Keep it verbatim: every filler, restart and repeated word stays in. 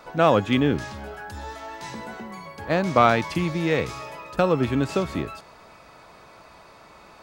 Knology News, and by T V A, Television Associates.